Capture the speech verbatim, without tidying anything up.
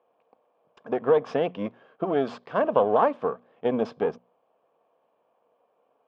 that Greg Sankey, who is kind of a lifer in this business,